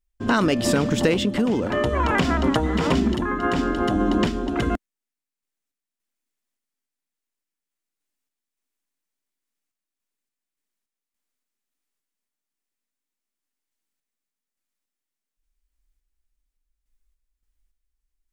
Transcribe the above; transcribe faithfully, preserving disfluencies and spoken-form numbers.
I'll make you some crustacean cooler.